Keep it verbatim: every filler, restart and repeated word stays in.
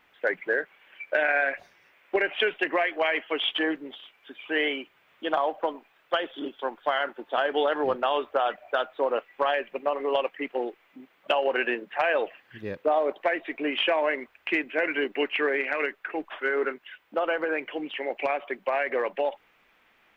stay clear. Uh, but it's just a great way for students to see, you know, from basically from farm to table. Everyone knows that, that sort of phrase, but not a lot of people know what it entails. Yeah. So it's basically showing kids how to do butchery, how to cook food, and not everything comes from a plastic bag or a box.